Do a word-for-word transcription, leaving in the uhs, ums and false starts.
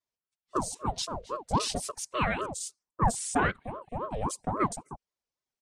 This rich and delicious experience was certainly amazed by it.